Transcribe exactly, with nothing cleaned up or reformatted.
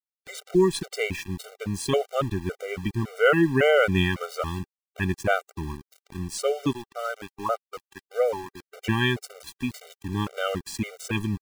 Explore cetaceans have been so hunted that they have become very rare in the Amazon and its affluent, and so little time is left them to grow that the giants of the species do not now exceed seven